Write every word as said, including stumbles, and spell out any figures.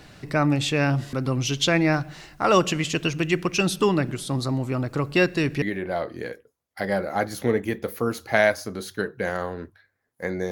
Spotykamy się, będą życzenia, ale oczywiście też będzie poczęstunek, już są zamówione krokiety. Figured it out yet. I got I just want to get the first pass of the script down and then